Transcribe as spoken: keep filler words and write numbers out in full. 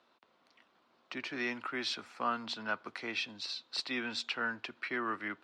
Due to the increase of funds and applications, Stevens turned to peer review